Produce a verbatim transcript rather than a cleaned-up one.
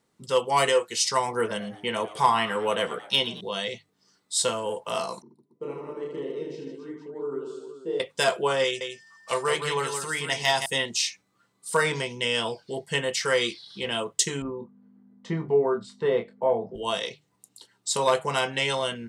the white oak is stronger than, you know, pine or whatever anyway. So, um, but I'm going to make it an inch and three quarters thick. That way, a regular three and a half inch framing nail will penetrate, you know, two, two boards thick all the way. So, like when I'm nailing